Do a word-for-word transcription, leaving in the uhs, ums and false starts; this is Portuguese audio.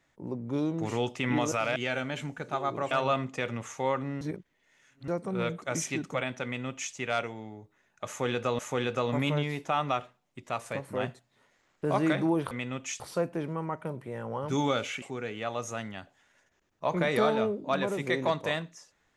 legumes. Por último, mozzarella. E era mesmo que eu estava a provar. Ela meter no forno. Exatamente. A, a seguir de quarenta minutos tirar o, a folha de, folha de alumínio e está a andar. E está feito, tá não é? Tens okay. aí duas minutos. Receitas mesmo a campeão. Hein? Duas, cura e a lasanha. Ok, então, olha, olha, fiquei contente. Pá.